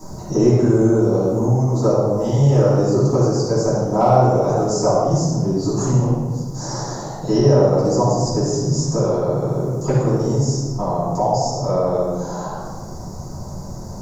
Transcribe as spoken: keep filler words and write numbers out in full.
et que euh, nous, nous avons mis euh, les autres espèces animales à notre service, nous les opprimons. Et euh, les antispécistes euh, préconisent, euh, pensent, euh,